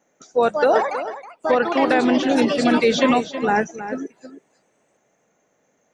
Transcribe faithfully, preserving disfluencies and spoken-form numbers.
for the for two-dimensional implementation of classical